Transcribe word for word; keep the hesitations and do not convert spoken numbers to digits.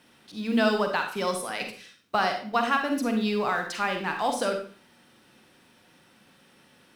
You know what that feels like. But what happens when you are tying that also